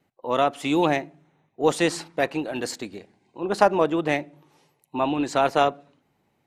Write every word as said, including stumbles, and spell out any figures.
और आप सीईओ हैं ओसिस पैकिंग इंडस्ट्री के। उनके साथ मौजूद हैं मामू निसार साहब,